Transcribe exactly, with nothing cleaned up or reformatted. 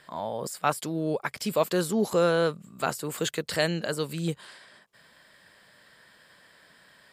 aus? Warst du aktiv auf der Suche? Warst du frisch getrennt? Also wie...